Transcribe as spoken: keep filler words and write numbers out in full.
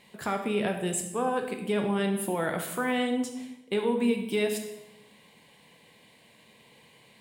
a copy of this book, get one for a friend. It will be a gift